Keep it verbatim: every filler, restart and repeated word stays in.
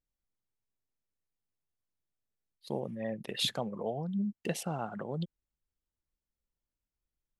そうね。で、しかも浪人ってさ、浪人